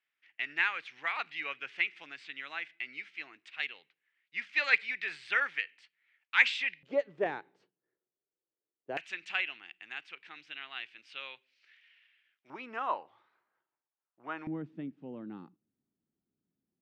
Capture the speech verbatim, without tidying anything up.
And now it's robbed you of the thankfulness in your life, and you feel entitled. You feel like you deserve it. I should get that. That's entitlement, and that's what comes in our life. And so we know when we're thankful or not.